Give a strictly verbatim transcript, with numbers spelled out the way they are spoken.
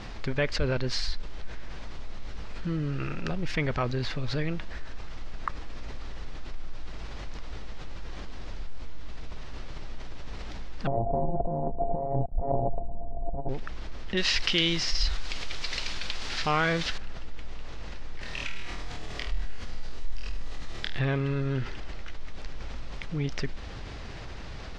the vector that is... Hmm, let me think about this for a second. If case five um with the